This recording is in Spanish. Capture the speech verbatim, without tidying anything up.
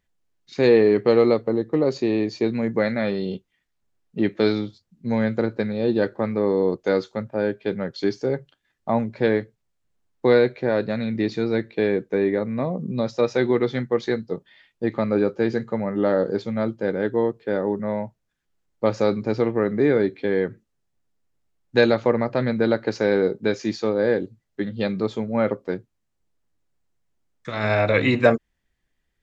Sí, pero la película sí, sí es muy buena y, y pues muy entretenida y ya cuando te das cuenta de que no existe, aunque puede que hayan indicios de que te digan no, no estás seguro cien por ciento. Y cuando ya te dicen como la, es un alter ego, queda uno bastante sorprendido y que de la forma también de la que se deshizo de él, fingiendo su muerte. Claro, y también